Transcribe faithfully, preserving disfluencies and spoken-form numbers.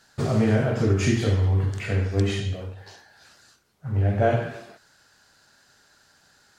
I mean, at the retreat I wrote a translation, but I mean, at that